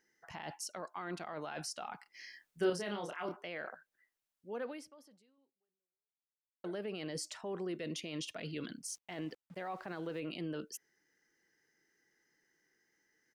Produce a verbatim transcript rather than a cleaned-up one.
pets or aren't our livestock, those animals out there. What are we supposed to do when the world we're living in has totally been changed by humans, and they're all kind of living in the